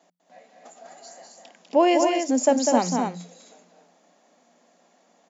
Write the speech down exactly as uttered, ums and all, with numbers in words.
поезд на сапсан